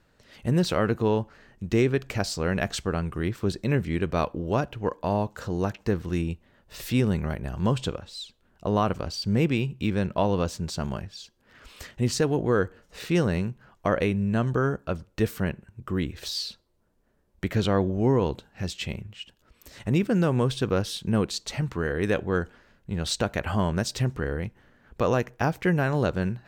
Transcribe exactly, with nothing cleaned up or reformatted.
In this article, David Kessler, an expert on grief, was interviewed about what we're all collectively feeling right now. Most of us, a lot of us, maybe even all of us in some ways. And he said what we're feeling are a number of different griefs because our world has changed. And even though most of us know it's temporary, that we're, you know, stuck at home, that's temporary. But like after nine eleven